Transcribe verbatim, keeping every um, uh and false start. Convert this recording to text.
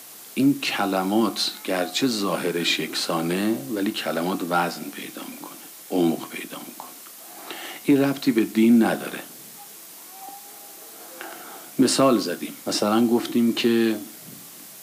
این کلمات گرچه ظاهرش یکسانه ولی کلمات وزن پیدا میکنه، عمق پیدا میکنه. این ربطی به دین نداره. مثال زدیم، مثلا گفتیم که